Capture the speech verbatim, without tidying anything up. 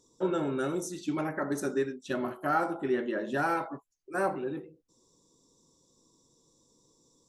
não, não insistiu, mas na cabeça dele tinha marcado que ele ia viajar. Não, ele